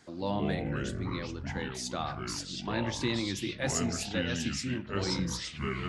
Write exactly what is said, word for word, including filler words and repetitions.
lawmakers being able to trade stocks. My understanding is the S E C, the S E C employees